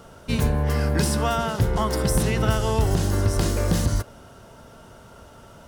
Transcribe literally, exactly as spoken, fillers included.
Le soir entre ses draps roses.